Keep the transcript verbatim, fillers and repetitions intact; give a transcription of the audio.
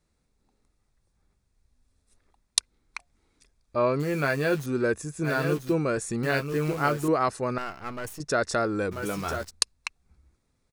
Uh, mina nye du le titina no tome si miate ŋu ado afɔ na amesitsatsa le blema.